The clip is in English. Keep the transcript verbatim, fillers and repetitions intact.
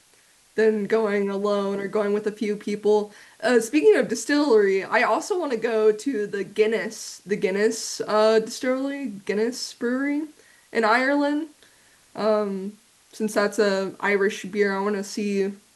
than going alone or going with a few people. Uh, speaking of distillery, I also want to go to the Guinness, the Guinness uh, distillery, Guinness Brewery in Ireland. Um, since that's a Irish beer, I want to see